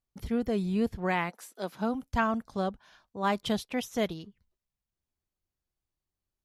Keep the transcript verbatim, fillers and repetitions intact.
through the youth ranks of hometown club Leicester City.